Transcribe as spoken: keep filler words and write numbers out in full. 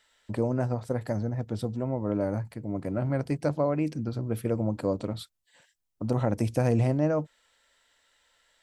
que unas dos, tres canciones de Peso Pluma, pero la verdad es que como que no es mi artista favorito, entonces prefiero como que otros, otros artistas del género.